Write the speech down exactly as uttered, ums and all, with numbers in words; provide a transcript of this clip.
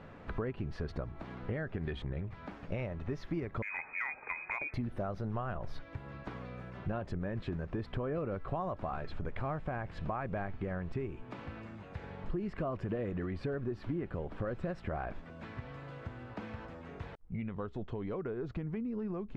braking system, air conditioning, and this vehicle two thousand miles. Not to mention that this Toyota qualifies for the Carfax buyback guarantee. Please call today to reserve this vehicle for a test drive. Universal Toyota is conveniently located